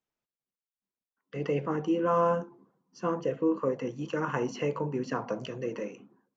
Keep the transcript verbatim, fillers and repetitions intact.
你哋快啲啦!三姐夫佢哋依家喺車公廟站等緊你哋